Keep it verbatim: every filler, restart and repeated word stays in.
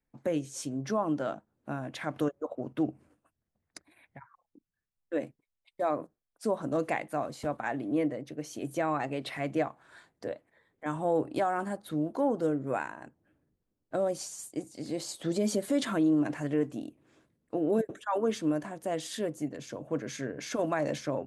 贝形状的，呃，差不多一个弧度。对，需要做很多改造，需要把里面的这个斜胶啊给拆掉，对，然后要让它足够的软，因为这这足尖鞋非常硬嘛，它的这个底，我我也不知道为什么它在设计的时候或者是售卖的时候